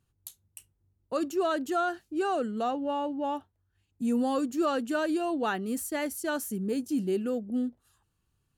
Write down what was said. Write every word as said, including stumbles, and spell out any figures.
Ojú ọjọ́ yóò lọ́wọ́ọ́wọ́. Ìwọ̀n ojú ọjọ́ yóò wà ní Celsius méjìlélógún.